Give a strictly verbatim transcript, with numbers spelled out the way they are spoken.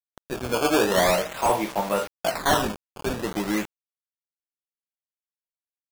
the video there, how he converts, and couldn't believe